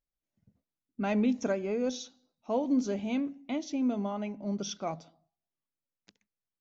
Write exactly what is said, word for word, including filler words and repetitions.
Mei mitrailleurs holden se him en syn bemanning ûnder skot.